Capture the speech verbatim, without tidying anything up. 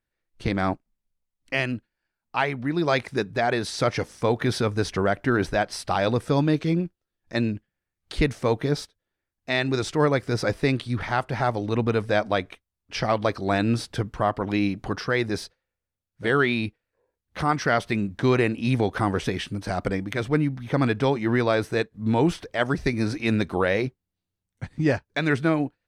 came out. And I really like that that is such a focus of this director, is that style of filmmaking and kid-focused. And with a story like this, I think you have to have a little bit of that like childlike lens to properly portray this very contrasting good and evil conversation that's happening. Because when you become an adult, you realize that most everything is in the gray. Yeah. And there's no,